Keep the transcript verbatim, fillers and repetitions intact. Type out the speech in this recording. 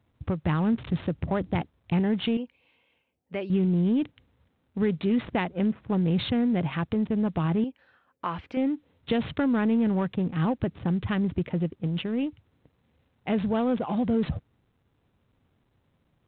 for balance to support that energy that you need, reduce that inflammation that happens in the body, often just from running and working out, but sometimes because of injury, as well as all those